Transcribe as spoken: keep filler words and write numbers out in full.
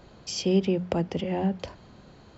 серии подряд